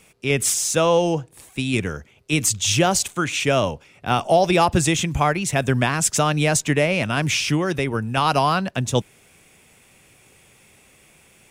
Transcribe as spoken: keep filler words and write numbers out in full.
It's so theater. It's just for show. Uh, all the opposition parties had their masks on yesterday, and I'm sure they were not on until